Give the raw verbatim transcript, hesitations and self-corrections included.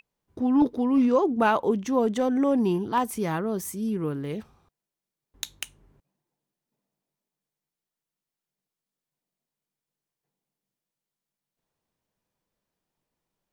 Kùrukùru yóò gba ojú ọjọ́ lónìí láti àárọ̀ sí ìrọ̀lẹ́.